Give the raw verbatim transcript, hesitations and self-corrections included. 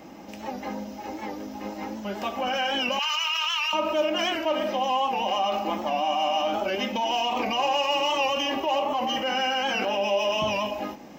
Questa quella per me quale sono a guardare d'intorno, d'intorno mi vedo